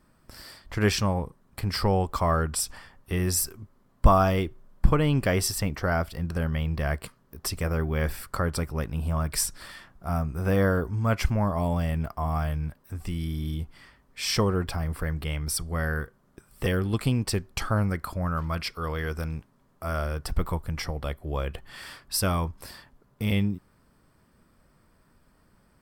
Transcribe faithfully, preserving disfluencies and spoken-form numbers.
traditional control cards is by putting Geist of Saint Traft into their main deck together with cards like Lightning Helix. Um, they're much more all in on the shorter time frame games where they're looking to turn the corner much earlier than a typical control deck would. So in